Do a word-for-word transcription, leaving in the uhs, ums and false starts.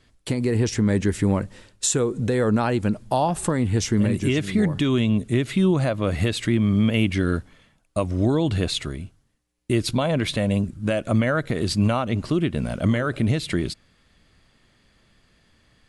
Can't get a history major if you want. So they are not even offering history and majors if anymore. You're doing, if you have a history major of world history, it's my understanding that America is not included in that. American history is.